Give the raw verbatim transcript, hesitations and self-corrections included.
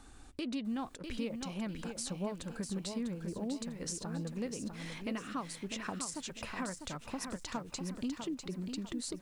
It did not appear to him that Sir Walter could materially alter his style of living in a house which had such a character of hospitality and ancient dignity to support.